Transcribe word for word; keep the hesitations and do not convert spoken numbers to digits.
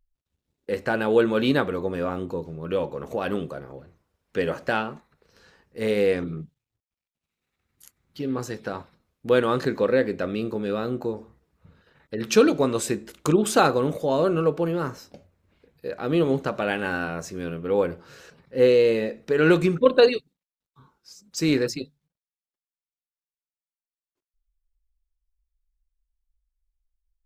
Está Nahuel Molina, pero come banco como loco. No juega nunca Nahuel. Pero está. Eh, ¿Quién más está? Bueno, Ángel Correa, que también come banco. El Cholo cuando se cruza con un jugador no lo pone más. Eh, A mí no me gusta para nada Simeone, pero bueno. Eh, pero lo que importa, digo, sí, decir.